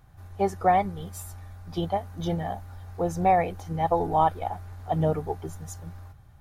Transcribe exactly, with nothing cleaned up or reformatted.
His grandniece, Dina Jinnah, was married to Neville Wadia, a notable businessman.